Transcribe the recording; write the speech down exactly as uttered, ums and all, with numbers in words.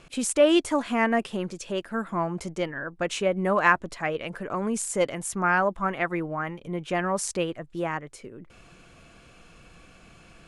She stayed till Hannah came to take her home to dinner, but she had no appetite and could only sit and smile upon everyone in a general state of beatitude.